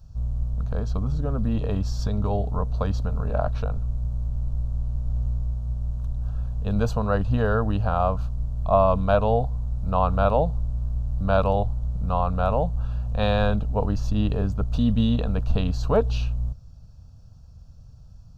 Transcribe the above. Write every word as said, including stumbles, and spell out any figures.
Okay, so this is going to be a single replacement reaction. In this one right here, we have uh, metal, non-metal, metal, non-metal, and what we see is the P B and the K switch.